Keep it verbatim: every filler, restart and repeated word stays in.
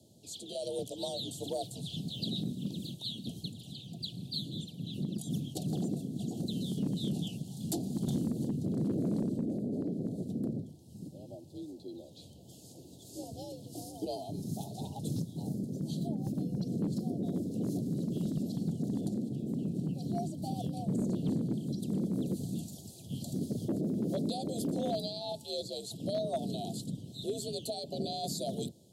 together with the Martin Selective. Well, I'm feeding too much. Yeah, no, you don't. No, I'm out. out. Here's a bad news. What Debbie's pulling out is a sparrow nest. These are the type of nests that we